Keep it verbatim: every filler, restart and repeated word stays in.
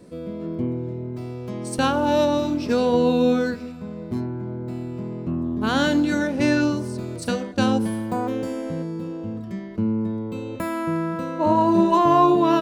So George, and your hills so tough. Oh, oh,